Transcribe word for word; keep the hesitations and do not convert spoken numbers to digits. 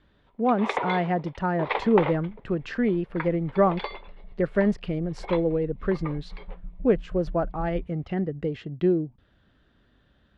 Once I had to tie up two of them to a tree for getting drunk. Their friends came and stole away the prisoners, which was what I intended they should do.